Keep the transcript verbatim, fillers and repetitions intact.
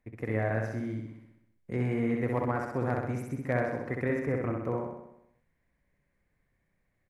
que creas así eh, de formas pues artísticas o qué crees que de pronto